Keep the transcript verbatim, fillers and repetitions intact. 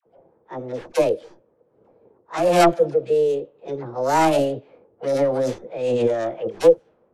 on this date. I happened to be in Hawaii where there was a, uh, a